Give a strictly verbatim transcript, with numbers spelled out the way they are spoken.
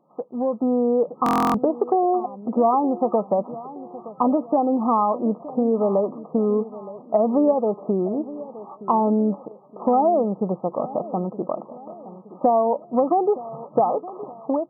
will be um, basically drawing the circle six, understanding how each key relates to every other key, and playing to the circle six on the keyboard. So we're going to start with